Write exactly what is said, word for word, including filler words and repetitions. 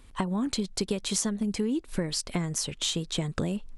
"I wanted to get you something to eat first," answered she gently.